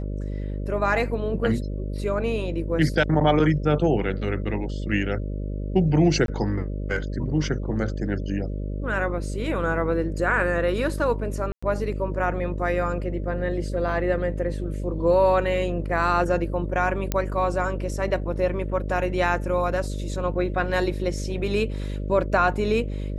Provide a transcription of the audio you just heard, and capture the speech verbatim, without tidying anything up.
Trovare comunque Il, soluzioni di il questo. termovalorizzatore dovrebbero costruire. Tu bruci e converti, bruci e converti energia. Una roba sì, una roba del genere. Io stavo pensando quasi di comprarmi un paio anche di pannelli solari da mettere sul furgone, in casa, di comprarmi qualcosa anche, sai, da potermi portare dietro. Adesso ci sono quei pannelli flessibili, portatili,